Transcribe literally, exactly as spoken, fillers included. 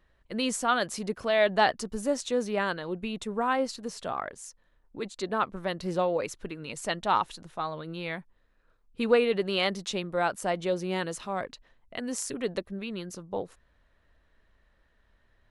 In these sonnets he declared that to possess Josiana would be to rise to the stars, which did not prevent his always putting the ascent off to the following year. He waited in the antechamber outside Josiana's heart, and this suited the convenience of both.